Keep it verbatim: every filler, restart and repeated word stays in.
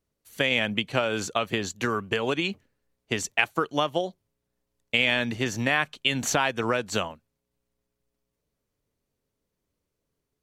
fan because of his durability, his effort level, and his knack inside the red zone.